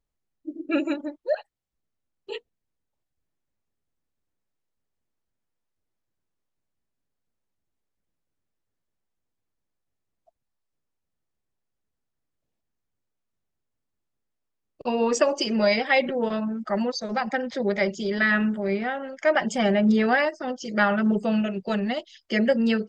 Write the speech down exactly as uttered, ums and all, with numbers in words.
Ồ, xong chị mới hay đùa có một số bạn thân chủ tại chị làm với um, các bạn trẻ là nhiều ấy, xong chị bảo là một vòng luẩn quẩn ấy kiếm được nhiều